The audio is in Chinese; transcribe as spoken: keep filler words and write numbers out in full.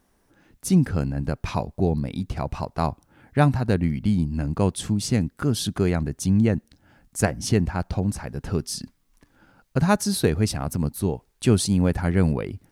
尽可能的跑过每一条跑道，让他的履历能够出现各式各样的经验，展现他通才的特质。而他之所以会想要这么做，就是因为他认为